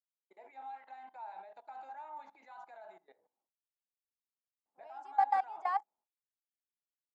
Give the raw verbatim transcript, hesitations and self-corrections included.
ये भी हमारे टाइम का है, मैं तो कह तो रहा हूँ इसकी जांच करा दीजिए। बताइए जांच